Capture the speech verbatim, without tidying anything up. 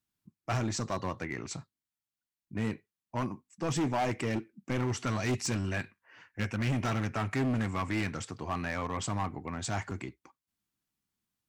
vähän yli sata tuhatta kilsaa. Niin on tosi vaikea perustella itselleen, että mihin tarvitaan kymmenen viisitoista tuhatta euroa samankokoinen sähkökippa.